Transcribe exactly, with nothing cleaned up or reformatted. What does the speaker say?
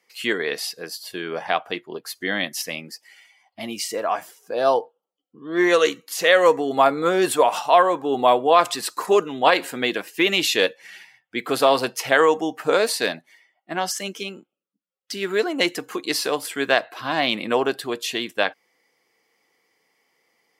curious as to how people experience things. And he said, I felt really terrible. My moods were horrible. My wife just couldn't wait for me to finish it because I was a terrible person. And I was thinking, do you really need to put yourself through that pain in order to achieve that?